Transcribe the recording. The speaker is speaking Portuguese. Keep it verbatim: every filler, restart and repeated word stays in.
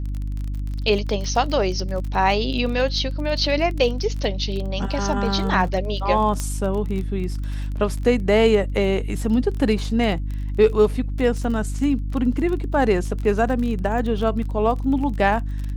Ele tem só dois, o meu pai e o meu tio, que o meu tio ele é bem distante, ele nem ah, quer saber de nada, amiga. Nossa, horrível isso. Pra você ter ideia, é, isso é muito triste, né? Eu, eu fico pensando assim, por incrível que pareça, apesar da minha idade, eu já me coloco no lugar